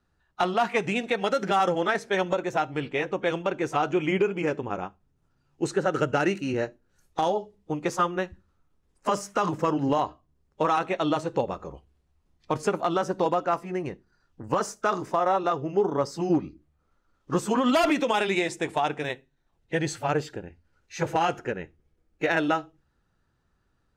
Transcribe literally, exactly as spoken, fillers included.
अल्लाह के दीन के मददगार होना इस पैगंबर के साथ मिलके, तो पैगंबर के साथ जो लीडर भी है तुम्हारा, उसके साथ गद्दारी की है, आओ उनके सामने फस्तगफिरुल्लाह, और आके अल्लाह से तौबा करो। और सिर्फ अल्लाह से तौबा काफी नहीं है, वस्तगफर लहुमुर रसूल, रसूलुल्लाह भी तुम्हारे लिए इस्तिगफार करें, यानी सिफारिश करें, शफात करें कि अल्लाह